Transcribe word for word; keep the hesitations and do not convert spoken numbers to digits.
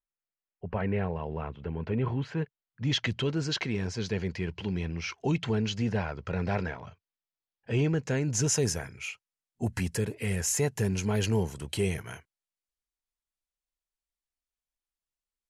O painel ao lado da montanha-russa diz que todas as crianças devem ter pelo menos oito anos de idade para andar nela. A Emma tem dezasseis anos. O Peter é sete anos mais novo do que a Emma.